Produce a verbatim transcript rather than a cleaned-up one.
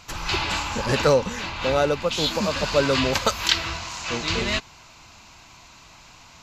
Ito, pangalan pa, Tupac ang kapal na mukha. Okay.